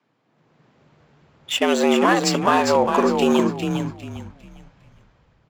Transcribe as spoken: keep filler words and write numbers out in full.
Чем занимается Павел Грудинин?